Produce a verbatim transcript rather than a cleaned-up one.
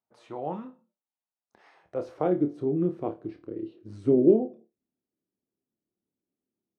Das fallbezogene Fachgespräch. So